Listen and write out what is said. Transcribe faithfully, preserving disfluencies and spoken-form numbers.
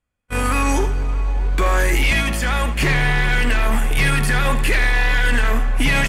But you don't care, no, you don't care, no, you